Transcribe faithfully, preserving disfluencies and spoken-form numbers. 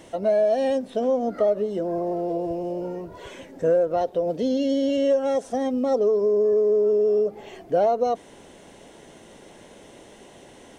Amène son pavillon. Que va-t-on dire à Saint-Malo? D'abord